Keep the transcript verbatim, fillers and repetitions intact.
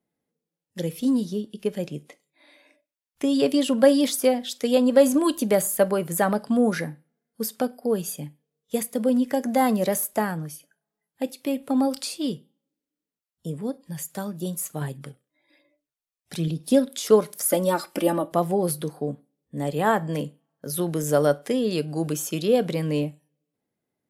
Графиня ей и говорит: «Ты, я вижу, боишься, что я не возьму тебя с собой в замок мужа. Успокойся, я с тобой никогда не расстанусь. А теперь помолчи». И вот настал день свадьбы. Прилетел черт в санях прямо по воздуху, нарядный, зубы золотые, губы серебряные.